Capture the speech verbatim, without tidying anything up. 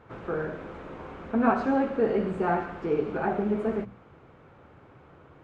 for, I'm not sure like the exact date, but I think it's like a